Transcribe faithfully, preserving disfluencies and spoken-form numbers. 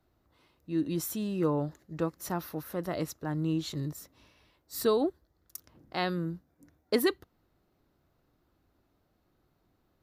you you see your doctor for further explanations. So um is it